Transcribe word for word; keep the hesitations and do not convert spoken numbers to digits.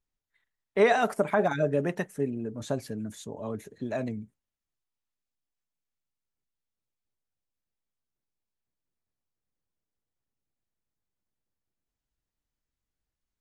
ايه اكتر حاجة عجبتك في المسلسل نفسه او الف- الانمي؟